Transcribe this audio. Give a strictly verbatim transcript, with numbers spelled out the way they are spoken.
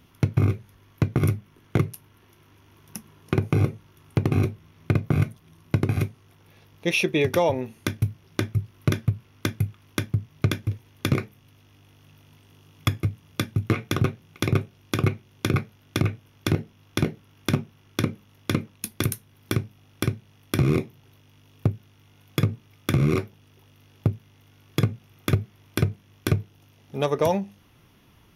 This should be a gong. Another gong.